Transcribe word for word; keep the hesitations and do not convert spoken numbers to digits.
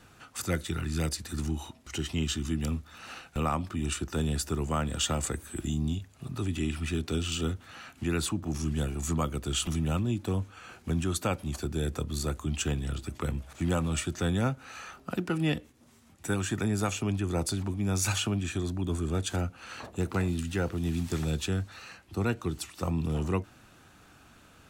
W trakcie realizacji tych dwóch wcześniejszych wymian lamp i oświetlenia i sterowania, szafek, linii, no dowiedzieliśmy się też, że wiele słupów wymaga, wymaga też wymiany i to będzie ostatni wtedy etap zakończenia, że tak powiem, wymiany oświetlenia, ale i pewnie to oświetlenie zawsze będzie wracać, bo gmina zawsze będzie się rozbudowywać, a jak pani widziała pewnie w internecie, to rekord tam w roku